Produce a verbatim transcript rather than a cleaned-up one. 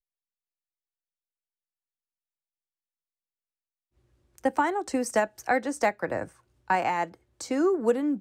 The final two steps are just decorative. I add two wooden